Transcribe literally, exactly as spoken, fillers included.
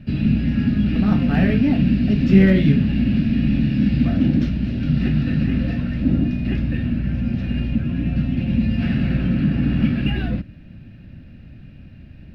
Come on, fire again. I dare you.